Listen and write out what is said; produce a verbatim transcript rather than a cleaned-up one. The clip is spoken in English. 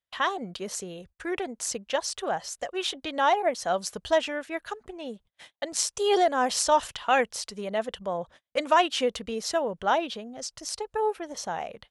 hand, you see, prudence suggests to us that we should deny ourselves the pleasure of your company, and steal in our soft hearts to the inevitable, invite you to be so obliging as to step over the side.